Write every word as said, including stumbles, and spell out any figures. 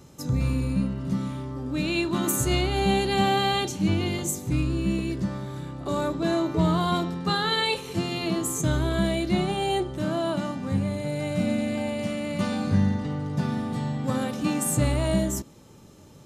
We, we will sit at his feet, or we'll walk by his side in the way. What he says